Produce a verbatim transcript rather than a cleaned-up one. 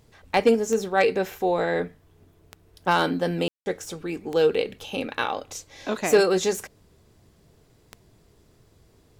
I think this is right before um, The Matrix Reloaded came out. Okay. So it was just